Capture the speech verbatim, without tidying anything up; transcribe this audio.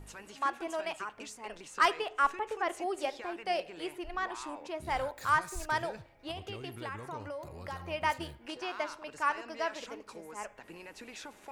మధ్యలోనే ఆపేశారు. అయితే అప్పటి వరకు ఎంతైతే ఈ సినిమాను షూట్ చేశారో ఆ సినిమాను ఏటీటీ ప్లాట్ఫామ్ లో గతేడాది విజయదశమి కానుకగా విడుదల చేశారు.